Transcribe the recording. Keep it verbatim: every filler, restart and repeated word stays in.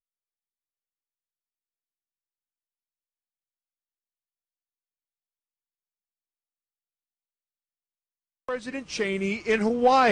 President Cheney in Hawaii.